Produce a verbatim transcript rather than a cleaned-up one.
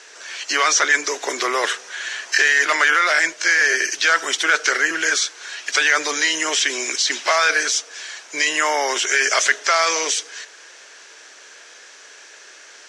y van saliendo con dolor. Eh, la mayoría de la gente llega con historias terribles, están llegando niños sin, sin padres, niños eh, afectados.